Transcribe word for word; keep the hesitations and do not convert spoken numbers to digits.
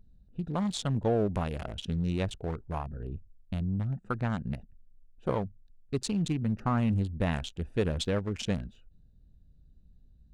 He'd lost some gold by us in the escort robbery and not forgotten it. So it seems he'd been trying his best to fit us ever since.